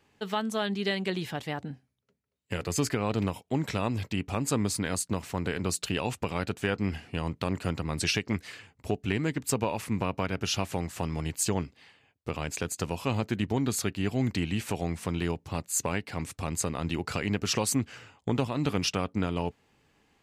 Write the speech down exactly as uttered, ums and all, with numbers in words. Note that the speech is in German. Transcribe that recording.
Wann sollen die denn geliefert werden? Ja, das ist gerade noch unklar. Die Panzer müssen erst noch von der Industrie aufbereitet werden. Ja, und dann könnte man sie schicken. Probleme gibt's aber offenbar bei der Beschaffung von Munition. Bereits letzte Woche hatte die Bundesregierung die Lieferung von Leopard zwei Kampfpanzern an die Ukraine beschlossen und auch anderen Staaten erlaubt,